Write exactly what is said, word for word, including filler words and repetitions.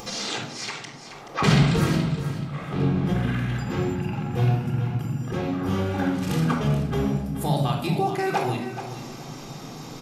Falta aqui qualquer coisa.